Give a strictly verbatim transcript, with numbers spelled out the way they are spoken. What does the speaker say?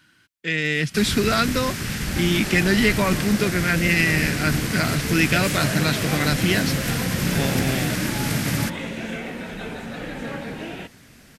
Eh, estoy sudando y que no llego al punto que me han eh, adjudicado para hacer las fotografías. O...